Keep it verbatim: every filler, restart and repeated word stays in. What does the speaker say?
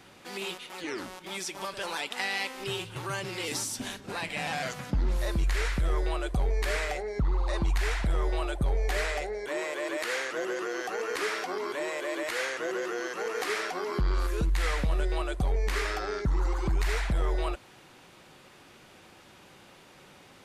Me, music bumping like acne. Run this like a every good girl wanna go bad. Every good girl wanna go bad, bad, bad, bad, bad, bad. Good girl wanna wanna go bad. Good girl wanna.